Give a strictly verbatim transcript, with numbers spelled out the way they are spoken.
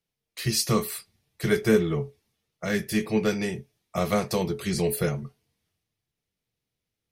Christophe Cretello a été condamné à vingt ans de prison ferme.